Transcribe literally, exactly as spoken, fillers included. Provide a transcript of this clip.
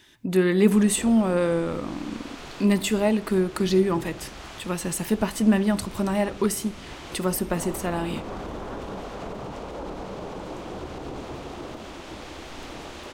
de l'évolution euh, naturelle que, que j'ai eue en fait. Tu vois, ça, ça fait partie de ma vie entrepreneuriale aussi, tu vois, ce passé de salarié.